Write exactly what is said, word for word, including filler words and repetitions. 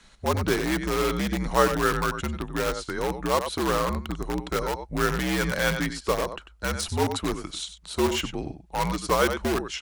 One day, the leading hardware merchant of Grassdale drops around to the hotel where me and Andy stopped and smokes with us, sociable, on the side porch.